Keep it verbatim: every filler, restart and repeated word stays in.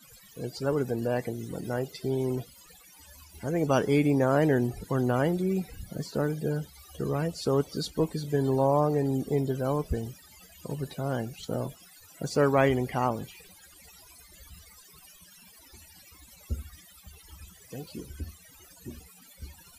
And so that would have been back in what, nineteen, I think about eighty-nine or or ninety. I started to to write. So it, this book has been long and in developing over time. So I started writing in college. Thank you.